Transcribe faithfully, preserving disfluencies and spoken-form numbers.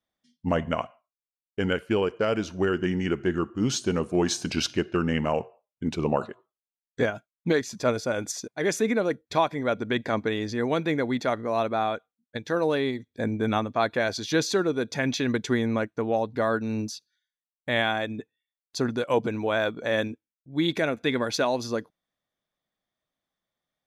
might not. And I feel like that is where they need a bigger boost and a voice to just get their name out into the market. Yeah, makes a ton of sense. I guess thinking of like talking about the big companies, you know, one thing that we talk a lot about internally and then on the podcast is just sort of the tension between like the walled gardens and sort of the open web. And we kind of think of ourselves as like